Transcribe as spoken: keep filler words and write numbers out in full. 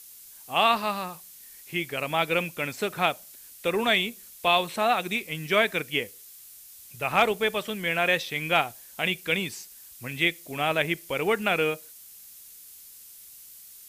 आहा हा, ही गरमागरम कणसं खात तरुणाई पावसाळा अगदी एन्जॉय करतीये. दहा रुपयेपासून मिळणाऱ्या शेंगा आणि कणीस म्हणजे कुणालाही परवडणारं